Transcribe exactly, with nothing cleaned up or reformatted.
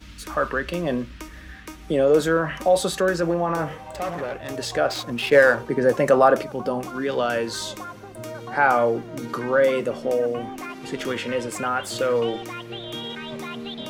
It's heartbreaking, and you know, those are also stories that we want to talk about and discuss and share, because I think a lot of people don't realize how gray the whole situation is. It's not so